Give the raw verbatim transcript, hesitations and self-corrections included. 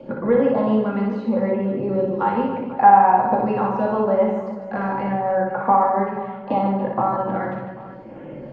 really any women's charity you would like, uh, but we also have a list uh, in our card and on our